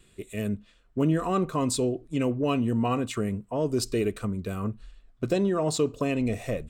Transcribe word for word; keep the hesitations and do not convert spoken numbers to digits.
And when you're on console, you know, one, you're monitoring all of this data coming down, but then you're also planning ahead.